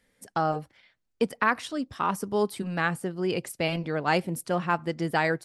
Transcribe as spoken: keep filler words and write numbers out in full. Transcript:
of it's actually possible to massively expand your life and still have the desire